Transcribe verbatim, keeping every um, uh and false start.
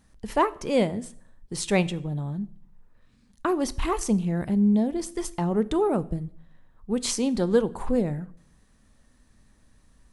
"The fact is," the stranger went on, "I was passing here and noticed this outer door open, which seemed a little queer.